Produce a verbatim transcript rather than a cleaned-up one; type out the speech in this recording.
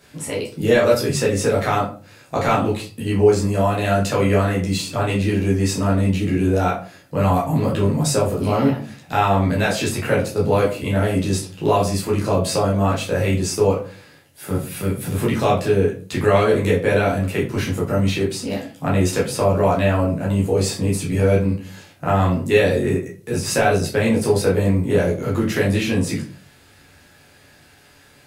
See? Yeah, well, that's what he said. He said, I can't I can't look you boys in the eye now and tell you I need this, I need you to do this and I need you to do that when I, I'm not doing it myself at the yeah. moment. Um, and that's just a credit to the bloke. You know, he just loves his footy club so much that he just thought for, for, for the footy club to, to grow and get better and keep pushing for premierships, yeah. I need to step aside right now and a new voice needs to be heard. And um, yeah, it, as sad as it's been, it's also been yeah a good transition.